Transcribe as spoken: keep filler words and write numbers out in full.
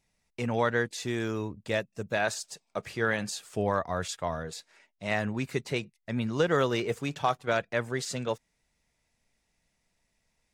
in order to get the best appearance for our scars. And we could take, I mean, literally, if we talked about every single